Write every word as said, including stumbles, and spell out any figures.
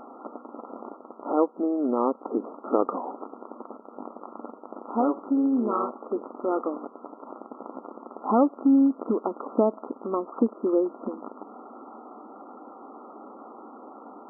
Help me not to struggle. Help me not to struggle. Help me to accept my situation.